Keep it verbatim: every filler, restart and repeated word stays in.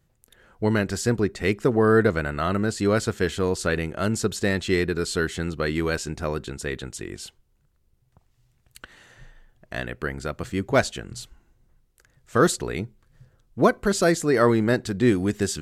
We're meant to simply take the word of an anonymous U S official citing unsubstantiated assertions by U S intelligence agencies. And it brings up a few questions. Firstly, what precisely are we meant to do with this